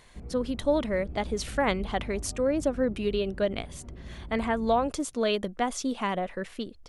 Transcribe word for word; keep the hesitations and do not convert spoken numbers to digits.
So he told her that his friend had heard stories of her beauty and goodness, and had longed to lay the best he had at her feet.